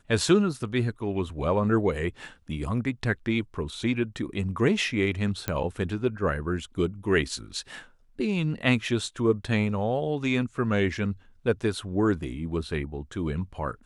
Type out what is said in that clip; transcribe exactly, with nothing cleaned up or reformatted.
As soon as the vehicle was well under way, the young detective proceeded to ingratiate himself into the driver's good graces, being anxious to obtain all the information that this worthy was able to impart.